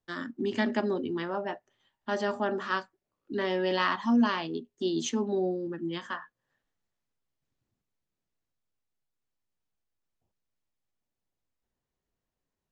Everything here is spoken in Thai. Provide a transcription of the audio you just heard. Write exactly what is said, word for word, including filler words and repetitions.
อ่ามีการกำหนดอีกไหมว่าแบบเราจะควรพักในเวลาเท่าไหร่กี่ชั่วโมงแบบเนี้ยค่ะ